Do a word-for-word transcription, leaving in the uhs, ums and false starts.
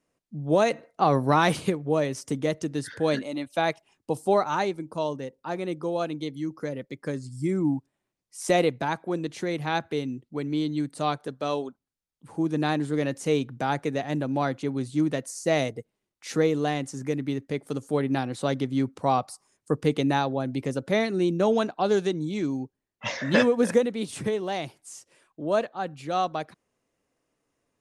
what a ride it was to get to this point. And in fact, before I even called it, I'm going to go out and give you credit because you said it back when the trade happened, when me and you talked about who the Niners were going to take back at the end of March. It was you that said Trey Lance is going to be the pick for the 49ers. So I give you props for picking that one because apparently no one other than you knew it was going to be Trey Lance. What a job by